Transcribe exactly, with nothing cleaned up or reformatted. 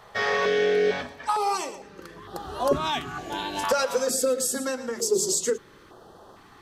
All right. It's time for this song, Cement Mix. It's a strip.